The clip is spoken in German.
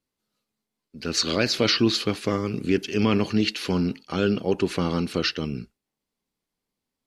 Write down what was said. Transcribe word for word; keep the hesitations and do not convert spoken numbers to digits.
Das Reißverschlussverfahren wird immer noch nicht von allen Autofahrern verstanden.